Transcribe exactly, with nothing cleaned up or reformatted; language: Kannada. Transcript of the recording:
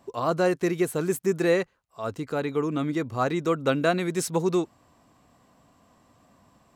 ಆದಾಯ ತೆರಿಗೆ ಸಲ್ಲಿಸ್ದಿದ್ರೆ ಅಧಿಕಾರಿಗಳು ನಮ್ಗೆ ಭಾರೀ ದೊಡ್ಡ್ ದಂಡನೇ ವಿಧಿಸ್ಬಹುದು.